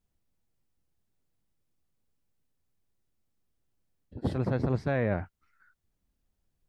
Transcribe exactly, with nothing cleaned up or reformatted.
Selesai-selesai ya.